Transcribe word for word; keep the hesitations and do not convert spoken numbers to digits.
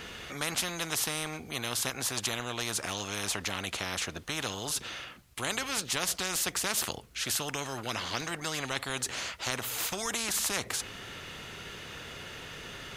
mentioned in the same, you know, sentences generally as Elvis or Johnny Cash or the Beatles, Brenda was just as successful. She sold over one hundred million records, had forty-six